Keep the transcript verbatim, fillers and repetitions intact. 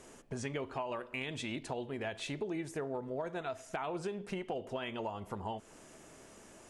Bazingo caller Angie told me that she believes there were more than a thousand people playing along from home.